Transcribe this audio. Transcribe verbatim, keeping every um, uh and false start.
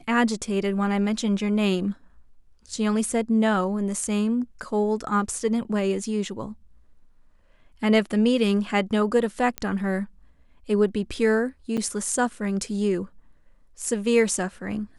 agitated when I mentioned your name. She only said no in the same cold, obstinate way as usual. And if the meeting had no good effect on her, it would be pure, useless suffering to you, severe suffering